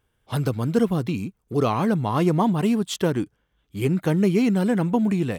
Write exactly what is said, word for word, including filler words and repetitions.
அந்த மந்திரவாதி ஒரு ஆள மாயமா மறைய வச்சுட்டாரு, என் கண்ணையே என்னால நம்ப முடியல.